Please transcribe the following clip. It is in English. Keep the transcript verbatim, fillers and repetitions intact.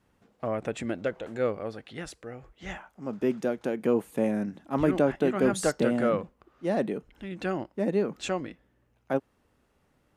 Oh, I thought you meant DuckDuckGo. I was like, yes, bro. Yeah. I'm a big DuckDuckGo fan. I'm like DuckDuckGo stan. You don't have DuckDuckGo. Yeah, I do. No, you don't. Yeah, I do. Show me. I